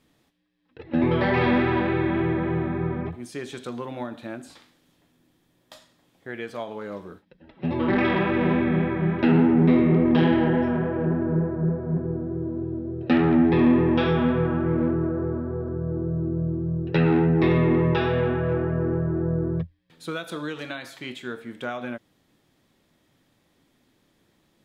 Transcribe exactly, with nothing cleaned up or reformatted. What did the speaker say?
You can see it's just a little more intense. Here it is all the way over. So that's a really nice feature if you've dialed in a